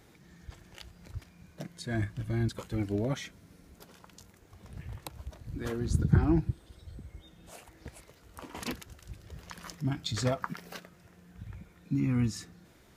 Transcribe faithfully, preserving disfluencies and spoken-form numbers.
But uh, the van's got to have a wash. There is the panel. Matches up near as